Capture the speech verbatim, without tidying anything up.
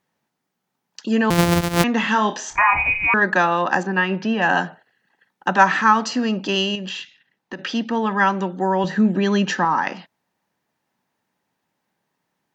you know, trying to help a year ago as an idea about how to engage the people around the world who really try.